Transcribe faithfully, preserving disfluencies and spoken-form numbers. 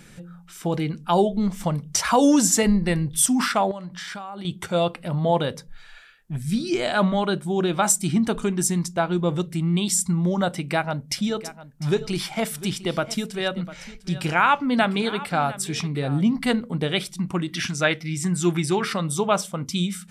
vor den Augen von tausenden Zuschauern Charlie Kirk ermordet. Wie er ermordet wurde, was die Hintergründe sind, darüber wird die nächsten Monate garantiert, garantiert wirklich heftig wirklich debattiert heftig werden. Debattiert die Graben in Amerika, Graben in Amerika zwischen der linken und der rechten politischen Seite, die sind sowieso schon sowas von tief.